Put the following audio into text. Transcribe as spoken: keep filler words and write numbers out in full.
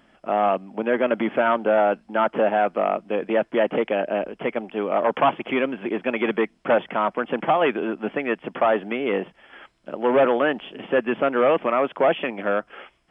um, when they're going to be found uh, not to have uh, the, the F B I take a uh, take them to uh, or prosecute them is, is going to get a big press conference. And probably the, the thing that surprised me is uh, Loretta Lynch said this under oath when I was questioning her.